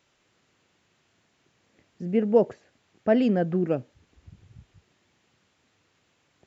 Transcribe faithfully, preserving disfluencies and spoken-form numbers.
sberbox полина дура